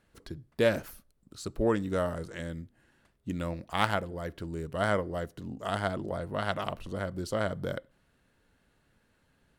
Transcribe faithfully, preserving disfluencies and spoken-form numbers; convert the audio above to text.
to death supporting you guys. And, you know, I had a life to live. I had a life to, I had life. I had options. I had this, I had that.